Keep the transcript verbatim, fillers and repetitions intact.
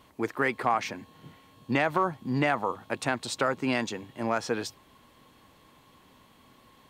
with great caution. Never, never attempt to start the engine unless it is